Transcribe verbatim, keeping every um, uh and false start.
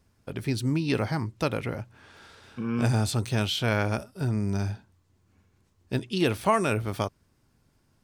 Det finns mer att hämta där, tror jag. Mm. Eh, som kanske en, en erfarenare författare